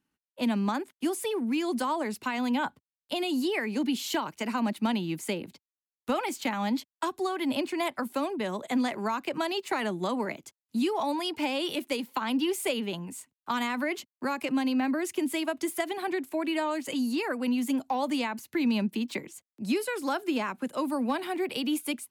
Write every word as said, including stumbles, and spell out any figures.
In a month, you'll see real dollars piling up. In a year, you'll be shocked at how much money you've saved. Bonus challenge, upload an internet or phone bill and let Rocket Money try to lower it. You only pay if they find you savings. On average, Rocket Money members can save up to seven hundred forty dollars a year when using all the app's premium features. Users love the app with over one hundred eighty-six